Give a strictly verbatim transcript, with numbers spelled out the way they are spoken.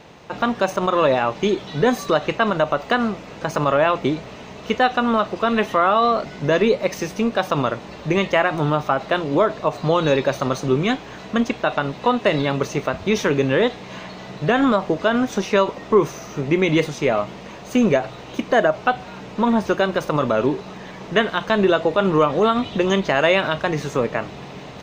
akan customer loyalty, dan setelah kita mendapatkan customer loyalty, kita akan melakukan referral dari existing customer dengan cara memanfaatkan word of mouth dari customer sebelumnya, menciptakan konten yang bersifat user generate, dan melakukan social proof di media sosial, sehingga kita dapat menghasilkan customer baru dan akan dilakukan berulang-ulang dengan cara yang akan disesuaikan.